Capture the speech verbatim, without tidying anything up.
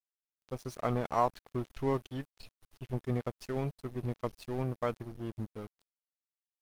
dass es eine Art Kultur gibt, die von Generation zu Generation weitergegeben wird.